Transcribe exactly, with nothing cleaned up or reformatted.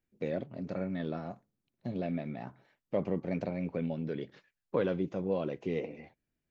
per entrare nella, nella M M A, proprio per entrare in quel mondo lì. Poi la vita vuole che